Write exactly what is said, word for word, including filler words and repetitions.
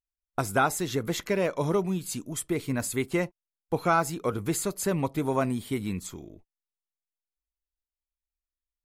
A zdá se, že veškeré ohromující úspěchy na světě pochází od vysoce motivovaných jedinců.